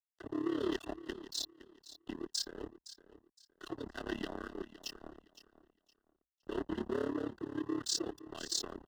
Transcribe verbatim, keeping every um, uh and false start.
really hot days, he would say, come and have a yarn or yarn. Nobody wear around the river except my son.